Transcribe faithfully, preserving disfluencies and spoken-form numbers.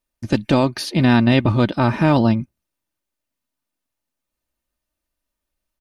The dogs in our neighborhood are howling.